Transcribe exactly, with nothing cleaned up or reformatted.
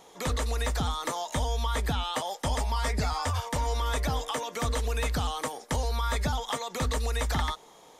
Bio dominicano, oh my god, oh my god, oh my god, allo bio dominicano, oh my god, allo bio dominicano.